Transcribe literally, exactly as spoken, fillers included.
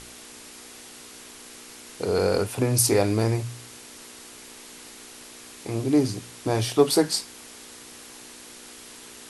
آه، فرنسي، ألماني، إنجليزي. ماشي، توب ستة.